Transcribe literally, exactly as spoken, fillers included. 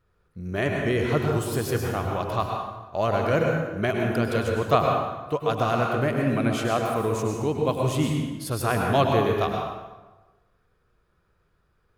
میں بے حد غصے سے بھرا ہوا تھا اور اگر میں ان کا جج ہوتا تو عدالت میں ان منشیات فروشوں کو بخوشی سزائے موت دے دیتا۔